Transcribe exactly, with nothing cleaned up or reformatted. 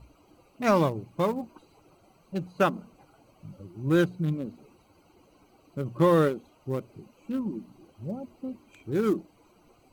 Hello, folks. It's summer. Listening is of course what to choose. What to choose.